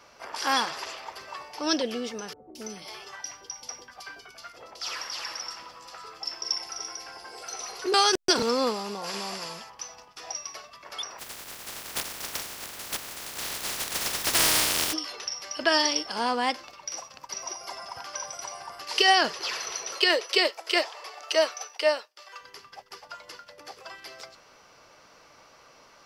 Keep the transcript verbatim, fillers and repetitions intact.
Ah, I want to lose my phone. No, no, no, no, no, no. Bye-bye. Oh, what? Go! Go, go, go, go, go.